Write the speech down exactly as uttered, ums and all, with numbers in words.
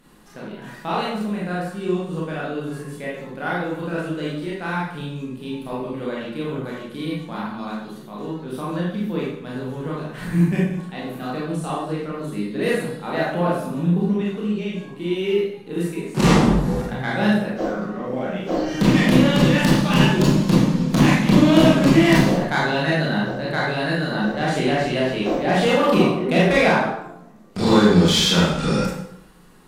Fala aí nos comentários que outros operadores vocês querem que eu traga. Eu vou trazer o da I Q, tá? Quem, quem falou pra jogar de I Q, eu vou jogar de I Q, com a arma lá que você falou. Eu só não lembro quem foi, mas eu vou jogar. Aí no final tem alguns salvos aí pra vocês, beleza? Aleatórios, não me comprometo com ninguém, porque eu esqueço. Tá cagando, Fred? Tá cagando, né, danado? Tá cagando, né, danado? Já achei, já achei, já achei. Já achei um aqui, quero pegar. Boy no chapa.